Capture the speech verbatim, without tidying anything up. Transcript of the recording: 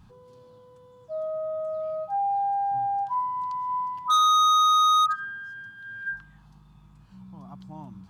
Well, I plumbed.